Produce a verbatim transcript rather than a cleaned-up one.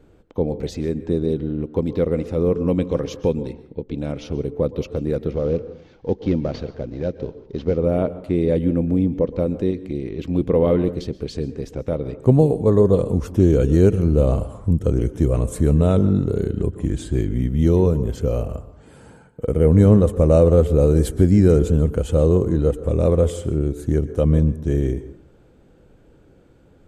Como presidente del comité organizador no me corresponde opinar sobre cuántos candidatos va a haber o quién va a ser candidato. Es verdad que hay uno muy importante que es muy probable que se presente esta tarde. ¿Cómo valora usted ayer la Junta Directiva Nacional, eh, lo que se vivió en esa reunión, las palabras, la despedida del señor Casado y las palabras eh, ciertamente